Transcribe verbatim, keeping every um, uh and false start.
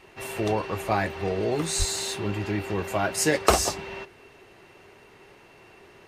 four or five bowls. One, two, three, four, five, six.